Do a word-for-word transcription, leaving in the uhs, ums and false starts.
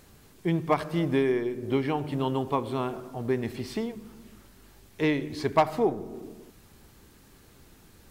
Une partie des, de gens qui n'en ont pas besoin en bénéficient, et c'est pas faux.